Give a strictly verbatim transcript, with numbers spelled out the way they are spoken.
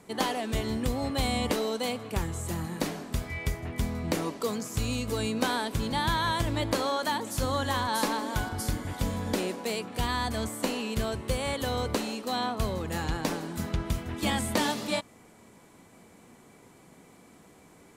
Darme el número de casa. No consigo imaginarme toda sola. Qué pecado si no te lo digo ahora. Que hasta